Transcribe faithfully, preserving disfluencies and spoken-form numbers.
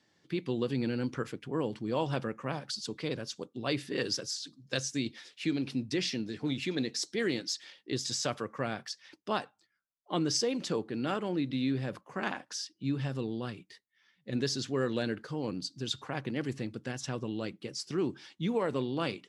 People living in an imperfect world. We all have our cracks. It's okay. That's what life is. That's that's the human condition. The human experience is to suffer cracks. But on the same token, not only do you have cracks, you have a light. And this is where Leonard Cohen's, there's a crack in everything, but that's how the light gets through. You are the light.